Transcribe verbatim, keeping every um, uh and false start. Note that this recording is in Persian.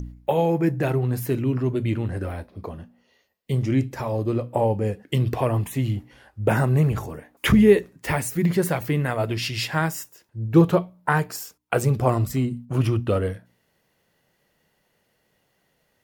آب درون سلول رو به بیرون هدایت میکنه. اینجوری تعادل آب این پارامسی به هم نمیخوره. توی تصویری که صفحه نود و شش هست دو تا عکس از این پارامسی وجود داره.